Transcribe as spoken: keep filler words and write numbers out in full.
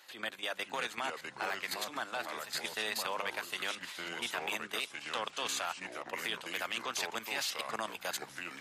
primer día de Cuaresma, a la que se suman las diócesis de Segorbe, Castellón y también de Tortosa. Por cierto, que también consecuencias económicas.